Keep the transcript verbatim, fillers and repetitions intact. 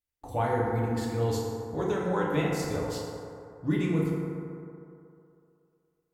acquired reading skills, or their more advanced skills. Reading with